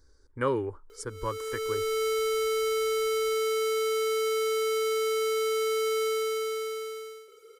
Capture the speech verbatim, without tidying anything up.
No, said Blood thickly.